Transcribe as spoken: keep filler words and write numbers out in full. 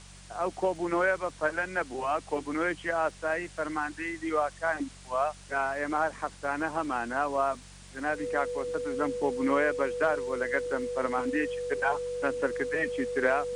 ئەو کۆبوونەوەیە بە پەلەن نەبووە کۆبوونەوەیەکی ئاسایی فەرماندەی دیواکانی بووە کە ئێمە هەر هەفتانە هەمانە و جنابی کاکۆسەد لەم کۆبوونەوەیە بەشدار بووە لەگەڵ فەرماندەیەکی ترا سەرکردەیەکی ترا